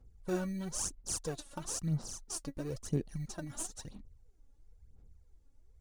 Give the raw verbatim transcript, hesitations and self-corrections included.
Firmness, steadfastness, stability and tenacity.